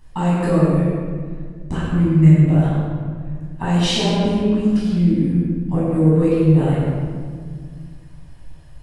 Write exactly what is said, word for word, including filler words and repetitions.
I go, but remember, I shall be with you on your wedding night.